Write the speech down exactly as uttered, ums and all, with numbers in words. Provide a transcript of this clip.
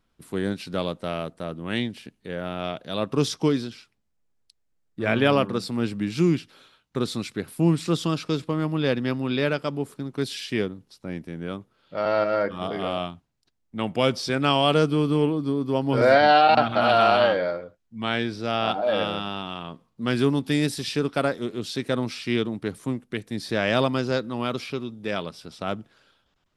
foi antes dela estar tá, tá doente, é a, ela trouxe coisas. E ali ela trouxe umas bijus, trouxe uns perfumes, trouxe umas coisas para minha mulher. E minha mulher acabou ficando com esse cheiro, você tá entendendo? Ah, que ah, legal. Ah, não pode ser na hora do, do, do, do amorzinho. É, ah, é. Mas, a, ah, é. a, mas eu não tenho esse cheiro, cara. Eu, eu sei que era um cheiro, um perfume que pertencia a ela, mas não era o cheiro dela, você sabe?